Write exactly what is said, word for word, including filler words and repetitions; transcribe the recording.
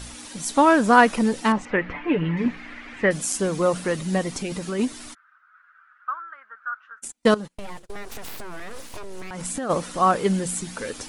"As far as I can ascertain," said Sir Wilfrid meditatively, "only the Duchess Delafield, Montfort, and myself are in the secret.